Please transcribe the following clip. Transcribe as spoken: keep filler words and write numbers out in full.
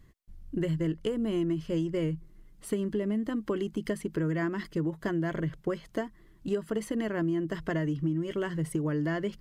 Desde el M M G I D se implementan políticas y programas que buscan dar respuesta y ofrecen herramientas para disminuir las desigualdades